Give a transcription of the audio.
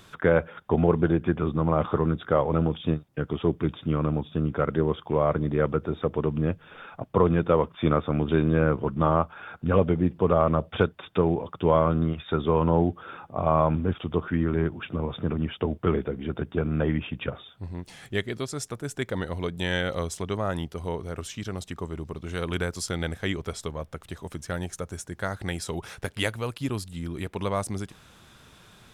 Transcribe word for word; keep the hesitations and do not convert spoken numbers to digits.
komorbidity, to znamená chronická onemocnění, jako jsou plicní onemocnění, kardiovaskulární, diabetes a podobně. A pro ně ta vakcína samozřejmě je vhodná. Měla by být podána před tou aktuální sezónou a my v tuto chvíli už jsme vlastně do ní vstoupili, takže teď je nejvyšší čas. Mhm. Jak je to se statistikami ohledně sledování toho té rozšířenosti covidu, protože lidé, co se nenechají otestovat, tak v těch oficiálních statistikách nejsou. Tak jak velký rozdíl je podle vás mezi